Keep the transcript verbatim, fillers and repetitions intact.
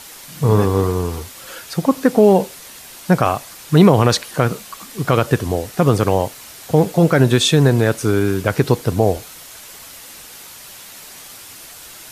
うんうん、そこってこうなんか今お話聞か伺ってても多分そのこ今回のじゅっしゅうねんのやつだけ撮っても